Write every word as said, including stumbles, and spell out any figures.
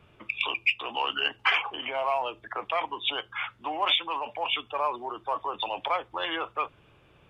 ще дойде и генералният секретар да се довършим, започнете разговори това, което направихме и естествено